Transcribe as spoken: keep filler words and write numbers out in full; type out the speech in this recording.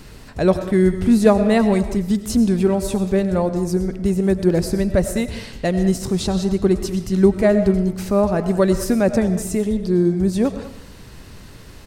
Alors que plusieurs maires ont été victimes de violences urbaines lors des, éme- des émeutes de la semaine passée, la ministre chargée des collectivités locales, Dominique Faure, a dévoilé ce matin une série de mesures